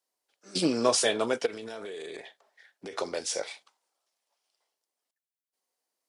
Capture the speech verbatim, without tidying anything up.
No sé, no me termina de, de convencer.